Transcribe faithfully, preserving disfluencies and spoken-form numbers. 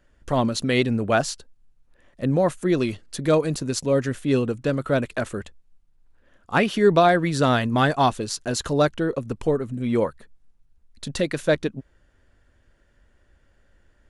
promise made in the West, and more freely to go into this larger field of democratic effort. I hereby resign my office as Collector of the Port of New York, to take effect at